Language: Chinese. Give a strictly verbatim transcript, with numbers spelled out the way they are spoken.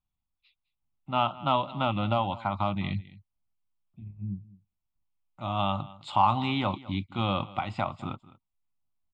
那那那轮到我考考你。嗯嗯。呃，床里有一个白小子。